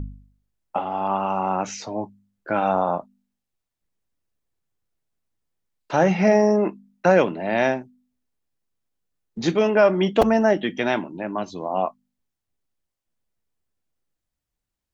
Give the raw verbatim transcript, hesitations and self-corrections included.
ああ、そっか。大変だよね。自分が認めないといけないもんね、まずは。